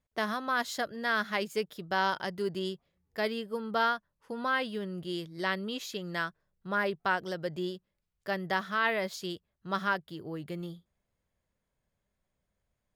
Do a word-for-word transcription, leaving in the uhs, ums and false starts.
ꯇꯍꯃꯥꯁꯞꯅ ꯍꯥꯏꯖꯈꯤꯕ ꯑꯗꯨꯗꯤ ꯀꯔꯤꯒꯨꯝꯕ ꯍꯨꯃꯥꯌꯨꯟꯒꯤ ꯂꯥꯟꯃꯤꯁꯤꯡꯅ ꯃꯥꯏꯄꯥꯛꯂꯕꯗꯤ ꯀꯟꯗꯍꯥꯔ ꯑꯁꯤ ꯃꯍꯥꯛꯀꯤ ꯑꯣꯏꯒꯅꯤ꯫